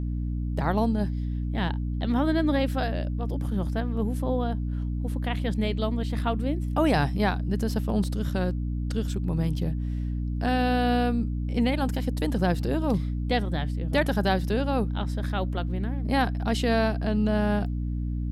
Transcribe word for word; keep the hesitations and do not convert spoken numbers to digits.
daar landen. Ja, en we hadden net nog even uh, wat opgezocht. Hè? Hoeveel, uh, hoeveel krijg je als Nederlander als je goud wint? Oh ja, ja. Dit is even ons terug, uh, terugzoekmomentje. Um, in Nederland krijg je twintigduizend euro. dertigduizend euro. dertigduizend euro. Als een goudplakwinnaar. Ja, als je een... Uh,